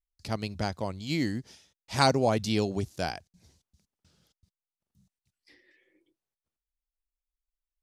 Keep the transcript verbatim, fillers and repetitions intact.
coming back on you. How do I deal with that?